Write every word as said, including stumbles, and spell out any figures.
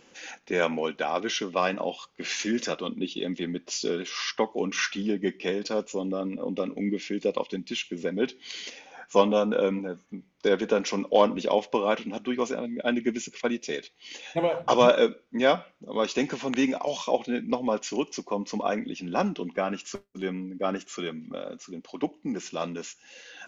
der moldawische Wein auch gefiltert und nicht irgendwie mit äh, Stock und Stiel gekeltert, sondern und dann ungefiltert auf den Tisch gesemmelt, sondern ähm, der wird dann schon ordentlich aufbereitet und hat durchaus eine, eine gewisse Qualität. Aber Aber äh, ja, aber ich denke von wegen auch, auch nochmal zurückzukommen zum eigentlichen Land und gar nicht zu dem, gar nicht zu dem, äh, zu den Produkten des Landes.